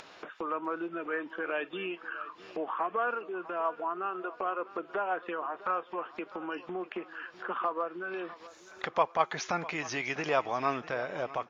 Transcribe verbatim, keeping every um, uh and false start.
خپل عملونه به انفرادي او خبر د افغانانو لپاره په دغه یو حساس وخت کې په مجموع کې څه خبر نه دی. که په پاکستان کې زیږیدلي افغانانو ته